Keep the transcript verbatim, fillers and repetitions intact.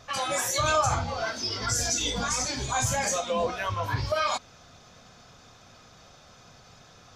Unatoa unyama.